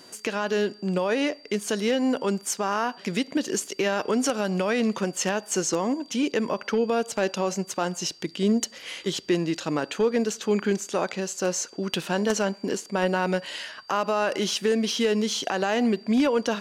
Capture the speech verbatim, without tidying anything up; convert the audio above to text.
gerade neu installieren, und zwar gewidmet ist er unserer neuen Konzertsaison, die im Oktober zweitausendzwanzig beginnt. Ich bin die Dramaturgin des Tonkünstlerorchesters, Ute van der Sanden ist mein Name, aber ich will mich hier nicht allein mit mir unterhalten.